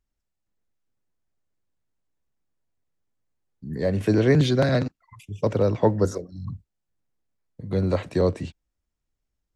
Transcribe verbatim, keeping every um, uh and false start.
يعني في الرينج ده يعني، في الفترة الحقبة الزمنية. الجون الاحتياطي.